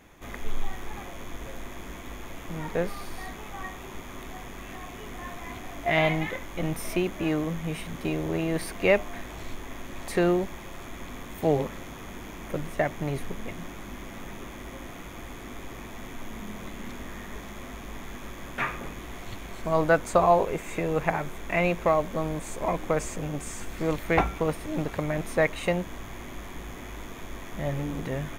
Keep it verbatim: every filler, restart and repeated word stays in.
this, and in C P U you should do we use skip two four for the Japanese version. Well, that's all. If you have any problems or questions, feel free to post it in the comment section, and uh,